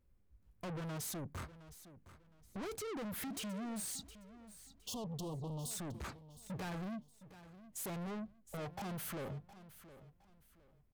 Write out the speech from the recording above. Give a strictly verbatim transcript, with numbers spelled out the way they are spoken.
ogbono soup. Wetin dem fit use chop the ogbono soup? Garri, semo or corn flour.